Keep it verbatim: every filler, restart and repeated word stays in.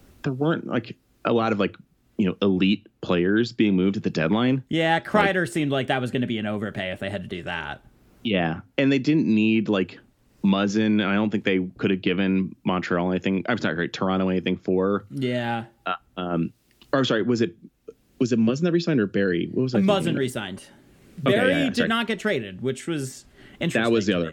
there weren't like a lot of like, you know, elite players being moved at the deadline. Yeah, Kreider like, seemed like that was going to be an overpay if they had to do that. Yeah, and they didn't need like Muzzin. I don't think they could have given Montreal anything. I'm sorry, Toronto anything for. Yeah. Uh, um, or I'm sorry, was it was it Muzzin that resigned or Barry? What was I Muzzin resigned. Barry okay, yeah, yeah, did not get traded, which was interesting. That was the other.